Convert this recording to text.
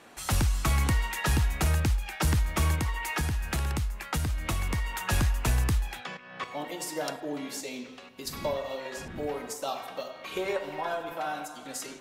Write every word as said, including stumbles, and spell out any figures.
On Instagram, all you've seen is photos, boring stuff, but here on my OnlyFans, you're gonna see